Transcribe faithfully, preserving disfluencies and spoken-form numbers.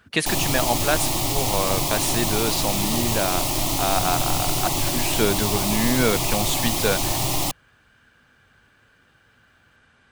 Qu'est-ce que tu mets en place pour, heu, passer de cent mille à à à à plus, heu, de revenus, heu, puis ensuite, heu